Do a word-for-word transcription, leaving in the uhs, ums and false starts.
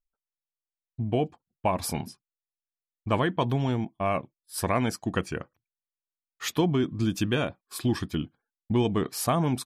Боб Парсонс. Давай подумаем о сраной скукоте. Что бы для тебя, слушатель, было бы самым